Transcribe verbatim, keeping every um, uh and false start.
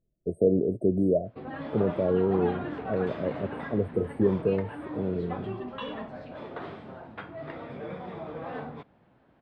es el, el que guía como tal a, a, a los trescientos. Eh,